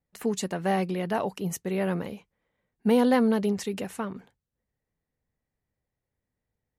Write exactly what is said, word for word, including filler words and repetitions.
att fortsätta vägleda och inspirera mig. Men jag lämnar din trygga famn.